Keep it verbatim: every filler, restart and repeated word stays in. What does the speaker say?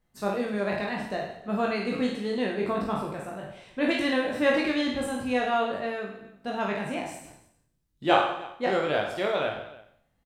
Så var det Umeå veckan efter. Men hörni, det skiter vi nu. Vi kommer till massordkastande. Men det skiter vi nu, för jag tycker vi presenterar eh, den här veckans gäst. Ja, ja. Gör vi det. Ska jag göra det?